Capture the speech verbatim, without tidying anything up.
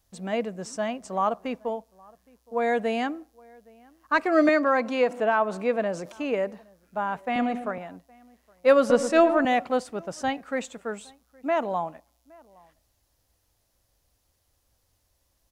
made of the saints. A lot of people wear them. I can remember a gift that I was given as a kid by a family friend. It was a silver necklace with a Saint Christopher's medal on it.